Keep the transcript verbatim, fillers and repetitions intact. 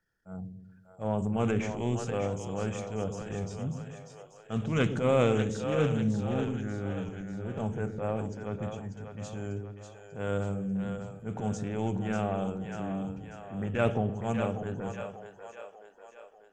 hein. Avancement des choses, ça, ça va juste rester ainsi. Dans tous les cas, euh, s'il y a du nouveau, je, je vais t'en faire part, histoire que tu, tu puisses euh, me conseiller ou bien euh, m'aider à comprendre en fait.